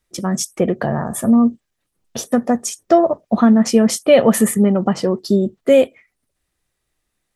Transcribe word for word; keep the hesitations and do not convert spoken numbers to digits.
一番知ってるから、その人たちとお話をして、おすすめの場所を聞いて、